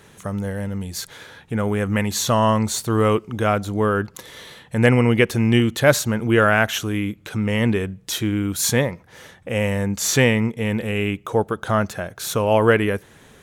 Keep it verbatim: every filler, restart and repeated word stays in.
from their enemies. You know, we have many songs throughout God's Word. And then when we get to the New Testament, we are actually commanded to sing, and sing in a corporate context. So already I